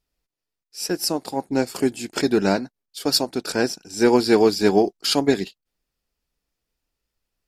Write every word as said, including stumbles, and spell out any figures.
sept cent trente-neuf rue du Pré de l'Âne, soixante-treize, zéro zéro zéro, Chambéry